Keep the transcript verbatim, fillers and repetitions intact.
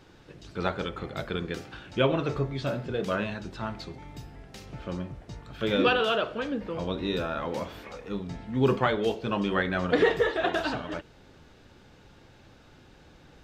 Because I couldn't cook, I couldn't get it. Y'all wanted to cook you something today, but I didn't have the time to. You feel me? I figured. You got a lot of appointments though. I was, yeah, I, I, it, you would have probably walked in on me right now. In a